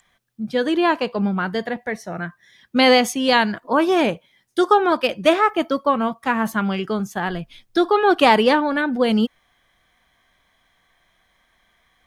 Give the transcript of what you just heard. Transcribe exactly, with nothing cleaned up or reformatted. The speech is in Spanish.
yo diría que como más de tres personas, me decían, oye, tú como que, deja que tú conozcas a Samuel González, tú como que harías una buenísima